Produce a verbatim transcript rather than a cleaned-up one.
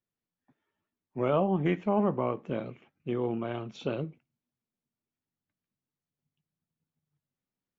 Well, he thought about that, the old man said.